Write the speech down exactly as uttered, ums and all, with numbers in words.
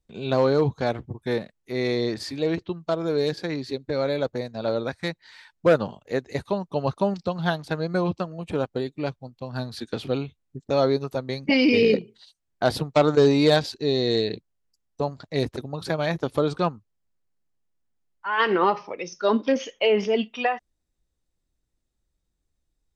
La voy a buscar porque eh, sí la he visto un par de veces y siempre vale la pena. La verdad es que, bueno, es, es con, como es con Tom Hanks, a mí me gustan mucho las películas con Tom Hanks y casual. Estaba viendo también eh, Sí, hace un par de días, eh, Tom, este, ¿cómo se llama esto? Forrest Gump. ah, no, Forrest Gump es, es el clásico